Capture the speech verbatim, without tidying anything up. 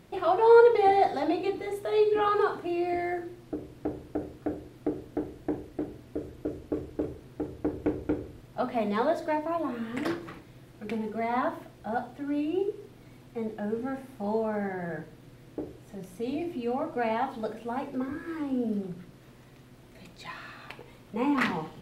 Hey, hold on a bit. Let me get this thing drawn up here. Okay, now let's graph our line. We're going to graph up three and over four. So see if your graph looks like mine. Good job. Now,